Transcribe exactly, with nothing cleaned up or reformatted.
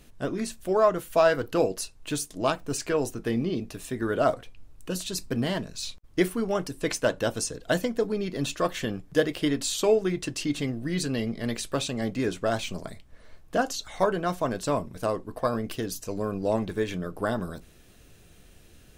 At least four out of five adults just lack the skills that they need to figure it out. That's just bananas. If we want to fix that deficit, I think that we need instruction dedicated solely to teaching reasoning and expressing ideas rationally. That's hard enough on its own without requiring kids to learn long division or grammar.